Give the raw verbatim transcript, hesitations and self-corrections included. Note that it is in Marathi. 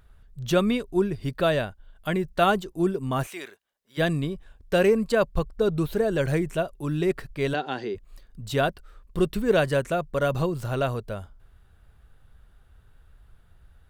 जमी उल हिकाया आणि ताज उल मासीर यांनी तरेनच्या फक्त दुसऱ्या लढाईचा उल्लेख केला आहे, ज्यात पृथ्वीराजाचा पराभव झाला होता.